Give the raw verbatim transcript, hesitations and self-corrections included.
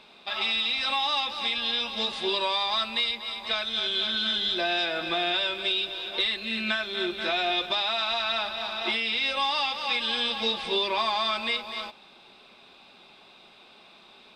في الغفران كالأمام إن الكبائر في الغفران